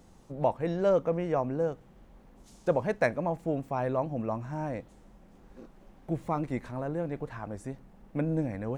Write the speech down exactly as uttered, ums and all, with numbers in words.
บอกให้เลิกก็ไม่ยอมเลิกจะบอกให้แต่งก็มาฟูมไฟร้องห่มร้องไห้กูฟังกี่ครั้งแล้วเรื่องนี้กูถามหน่อยสิมันเหนื่อยนะเว้ย